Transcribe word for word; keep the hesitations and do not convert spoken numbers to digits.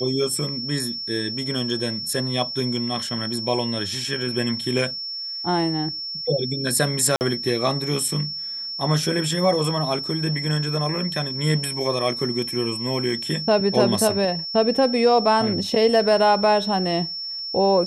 Koyuyorsun. Biz e, bir gün önceden senin yaptığın günün akşamına biz balonları şişiririz benimkiyle. Aynen. Diğer günde sen misafirlik diye kandırıyorsun. Ama şöyle bir şey var, o zaman alkolü de bir gün önceden alırım ki hani niye biz bu kadar alkolü götürüyoruz, ne oluyor ki? Tabii tabii Olmasın. tabii. Tabii tabii yo ben Aynen. şeyle beraber hani o